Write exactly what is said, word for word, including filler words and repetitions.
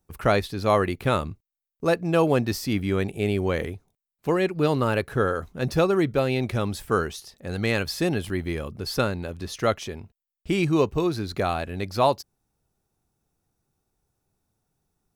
of Christ has already come. Let no one deceive you in any way, for it will not occur until the rebellion comes first, and the man of sin is revealed, the son of destruction, he who opposes God and exalts